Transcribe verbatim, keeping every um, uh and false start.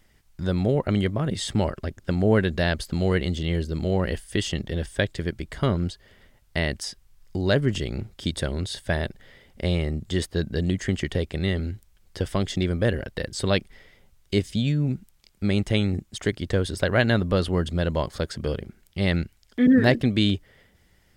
the more, I mean, your body's smart. Like, the more it adapts, the more it engineers, the more efficient and effective it becomes at leveraging ketones, fat, and just the, the nutrients you're taking in to function even better at that. So, like, if you maintain strict ketosis, like right now the buzzword's metabolic flexibility, and mm-hmm. that can be